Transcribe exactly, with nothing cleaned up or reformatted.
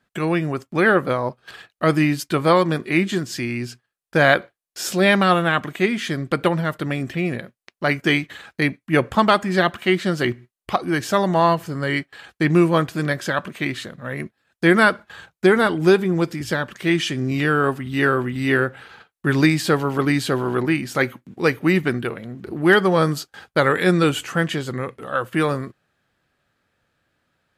going with Laravel are these development agencies that slam out an application but don't have to maintain it. Like they, they you know, pump out these applications, they they sell them off, and they, they move on to the next application, right? They're not they're not living with these applications year over year over year, release over release over release, like like we've been doing. We're the ones that are in those trenches and are feeling